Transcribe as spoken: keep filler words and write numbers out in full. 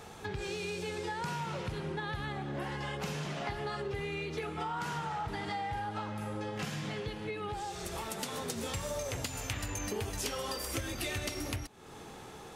What you're thinking